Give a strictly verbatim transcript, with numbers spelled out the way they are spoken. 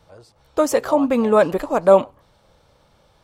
Tôi sẽ không bình luận về các hoạt động.